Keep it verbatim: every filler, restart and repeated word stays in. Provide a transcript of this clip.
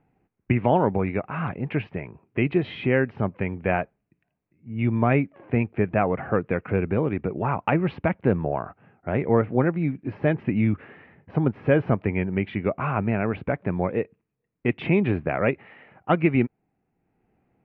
be vulnerable. You go, ah, interesting. They just shared something that you might think that that would hurt their credibility, but wow, I respect them more, right? Or if whenever you sense that you someone says something and it makes you go, ah, man, I respect them more, it it changes that, right? I'll give you